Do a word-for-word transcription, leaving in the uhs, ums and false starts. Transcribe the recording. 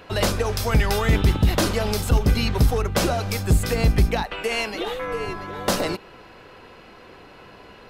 That dope running rampant. The youngins O D before the plug get the stamp it. God damn it.